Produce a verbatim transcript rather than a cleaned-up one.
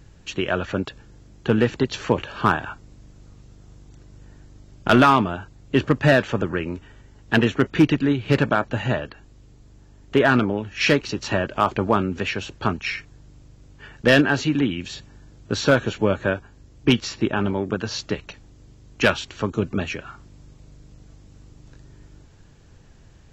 the elephant to lift its foot higher. A llama is prepared for the ring and is repeatedly hit about the head. The animal shakes its head after one vicious punch. Then, as he leaves, the circus worker beats the animal with a stick, just for good measure.